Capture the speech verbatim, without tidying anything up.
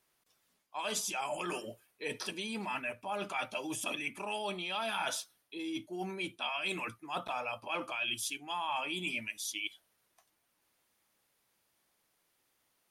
Asjaolu, et viimane palgatõus oli krooniajas, ei kummita ainult madalapalgalisi maainimesi.